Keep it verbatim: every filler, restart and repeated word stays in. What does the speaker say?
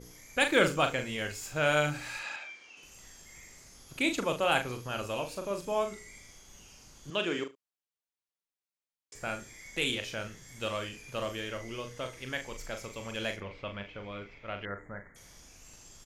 Packers Buccaneers. A két csapat találkozott már az alapszakaszban. Nagyon jó. Aztán teljesen darab, darabjaira hullottak. Én megkockáztatom, hogy a legrosszabb meccse volt Rodgersnek.